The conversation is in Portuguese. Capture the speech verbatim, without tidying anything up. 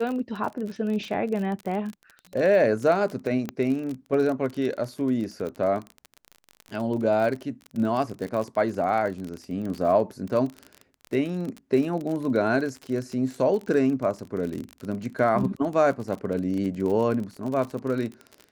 é muito rápido, você não enxerga, né, a terra. É, exato. Tem, tem, por exemplo, aqui a Suíça, tá? É um lugar que, nossa, tem aquelas paisagens, assim, os Alpes. Então, tem, tem alguns lugares que, assim, só o trem passa por ali. Por exemplo, de carro, tu não vai passar por ali, de ônibus, tu não vai passar por ali.